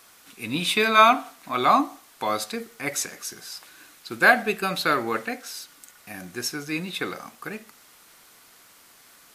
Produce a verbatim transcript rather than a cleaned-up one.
initial arm along positive x-axis. So that becomes our vertex, and this is the initial arm, correct?